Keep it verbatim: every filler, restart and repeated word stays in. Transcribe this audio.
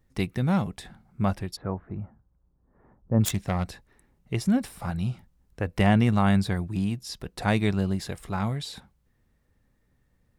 "Dig them out," muttered Sophie. Then she thought, "Isn't it funny that dandelions are weeds, but tiger lilies are flowers?"